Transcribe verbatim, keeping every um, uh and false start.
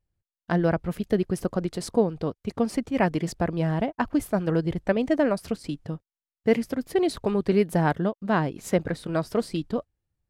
Allora approfitta di questo codice sconto, ti consentirà di risparmiare acquistandolo direttamente dal nostro sito. Per istruzioni su come utilizzarlo, vai sempre sul nostro sito